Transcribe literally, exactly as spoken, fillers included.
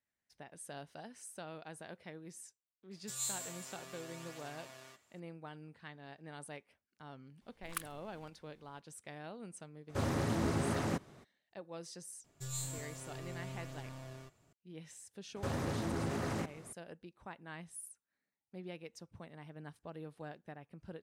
that surface. So I was like, okay, we we just start and we start building the work, and then one kind of, and then I was like, um, okay, no, I want to work larger scale, and so I'm moving. So it was just very slow, and then I had like, yes, for sure, okay, so it'd be quite nice. Maybe I get to a point and I have enough body of work that I can put it